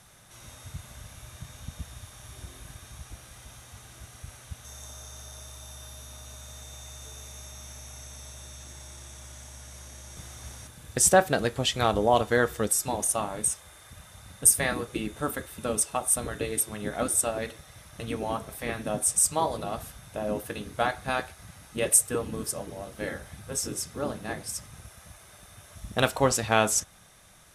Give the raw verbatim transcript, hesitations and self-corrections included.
It's definitely pushing out a lot of air for its small size. This fan would be perfect for those hot summer days when you're outside and you want a fan that's small enough that it'll fit in your backpack, yet still moves a lot of air. This is really nice. And of course it has